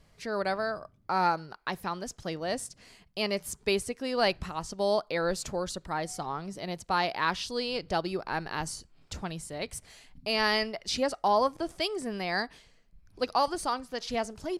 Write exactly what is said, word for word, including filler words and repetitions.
or whatever, um, I found this playlist, and it's basically like possible Eras Tour surprise songs, and it's by Ashley W M S twenty-six, and she has all of the things in there, like all the songs that she hasn't played